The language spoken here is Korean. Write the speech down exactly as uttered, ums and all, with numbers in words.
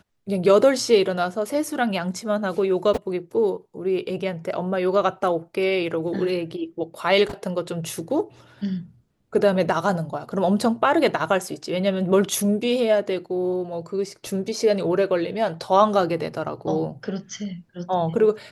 그냥 여덟 시에 일어나서 세수랑 양치만 하고 요가복 입고 우리 애기한테 엄마 요가 갔다 올게 이러고 우리 애기 뭐 과일 같은 거 좀 주고 응. 그다음에 나가는 거야. 그럼 엄청 빠르게 나갈 수 있지. 왜냐면 뭘 준비해야 되고 뭐 그 준비 시간이 오래 걸리면 더 안 가게 어, 되더라고. 그렇지, 어, 그렇지. 그리고